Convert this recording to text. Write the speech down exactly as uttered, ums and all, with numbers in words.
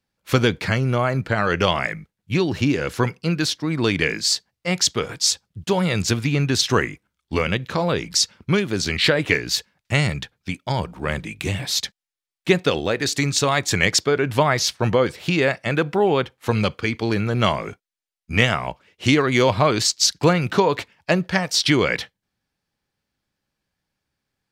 For the canine paradigm, you'll hear from industry leaders, experts, doyens of the industry, learned colleagues, movers and shakers, and the odd randy guest. Get the latest insights and expert advice from both here and abroad from the people in the know. Now, here are your hosts, Glenn Cook and Pat Stewart.